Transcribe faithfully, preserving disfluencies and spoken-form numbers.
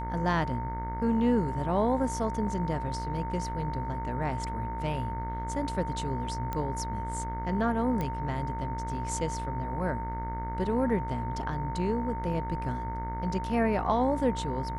Aladdin, who knew that all the Sultan's endeavors to make this window like the rest were in vain, sent for the jewelers and goldsmiths, and not only commanded them to desist from their work, but ordered them to undo what they had begun, and to carry all their jewels